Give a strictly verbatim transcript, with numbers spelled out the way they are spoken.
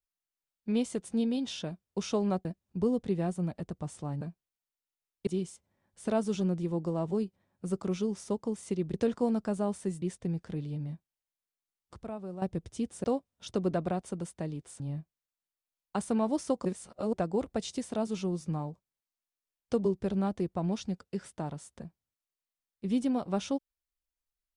Месяц не меньше ушел на «т», было привязано это послание. И здесь, сразу же над его головой, закружил сокол серебря, только он оказался с листыми крыльями. К правой лапе птицы то, чтобы добраться до столицы. А самого сокола Святогор почти сразу же узнал. То был пернатый помощник их старосты. Видимо, вошел